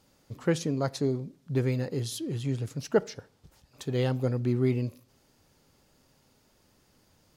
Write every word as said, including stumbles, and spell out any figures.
And Christian Lectio Divina is, is usually from Scripture. Today I'm going to be reading